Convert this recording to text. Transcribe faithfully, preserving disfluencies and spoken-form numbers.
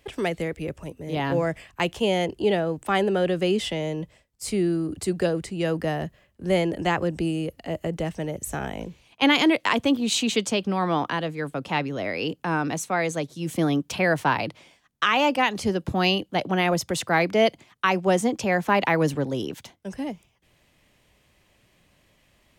for my therapy appointment, yeah. or I can't, you know, find the motivation to to go to yoga, then that would be a, a definite sign. And I under, I think you, she should take normal out of your vocabulary um, as far as like you feeling terrified. I had gotten to the point that when I was prescribed it, I wasn't terrified. I was relieved. Okay.